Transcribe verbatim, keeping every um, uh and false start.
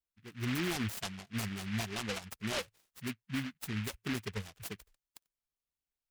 gemensamma, nämligen mellan våra entreprenörer. Vi, vi tror jättemycket på det här projektet.